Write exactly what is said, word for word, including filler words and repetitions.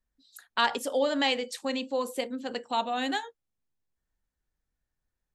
Uh, it's automated twenty-four seven for the club owner.